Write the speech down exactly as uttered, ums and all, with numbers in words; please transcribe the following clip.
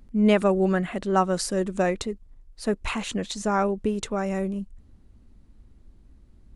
Never woman had lover so devoted, so passionate as I will be to Ione.